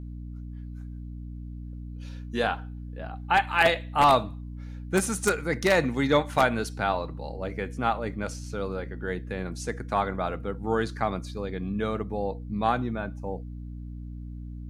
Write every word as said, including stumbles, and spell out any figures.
Yeah, yeah. I, I, um, this is to, again, we don't find this palatable. Like, it's not like necessarily like a great thing. I'm sick of talking about it, but Rory's comments feel like a notable, monumental